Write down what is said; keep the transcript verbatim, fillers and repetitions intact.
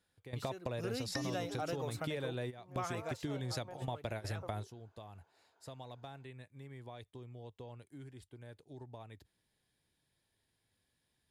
kappaleidensa sanotukset suomen kielelle ja musiikki tyylinsä omaperäisempään suuntaan. Samalla bändin nimi vaihtui muotoon Yhdistyneet urbaanit